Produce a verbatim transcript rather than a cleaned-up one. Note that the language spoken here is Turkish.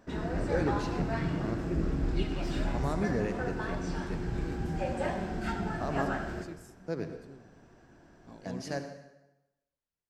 Öyle bir şey. Tamamıyla reddetmek. Ama tabii. Yani sen